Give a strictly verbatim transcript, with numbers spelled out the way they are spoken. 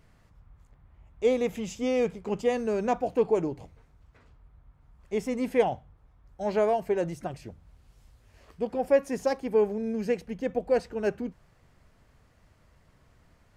et les fichiers qui contiennent n'importe quoi d'autre. Et c'est différent. En Java, on fait la distinction. Donc en fait, c'est ça qui va nous expliquer pourquoi est-ce qu'on a tout